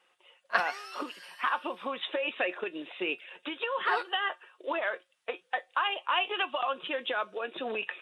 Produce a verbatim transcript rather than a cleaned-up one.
uh, who, half of whose face I couldn't see. Did you have that where I, I, I did a volunteer job once a week